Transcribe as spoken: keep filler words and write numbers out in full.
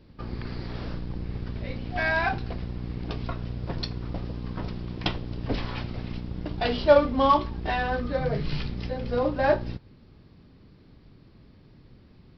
I showed Mom and uh, said, "No, that